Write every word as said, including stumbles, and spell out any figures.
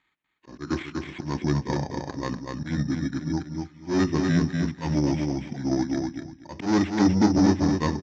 de que se hace una cuenta al mil desde que yo, yo, yo desde aquí estamos, a todo esto no puede faltar